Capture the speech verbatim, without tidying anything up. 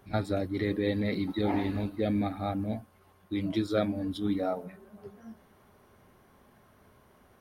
ntazagire bene ibyo bintu by'amahano winjiza mu nzu yawe.